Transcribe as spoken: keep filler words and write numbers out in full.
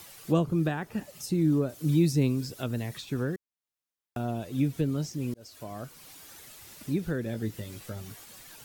Welcome back to Musings of an Extrovert. Uh, you've been listening thus far. You've heard everything from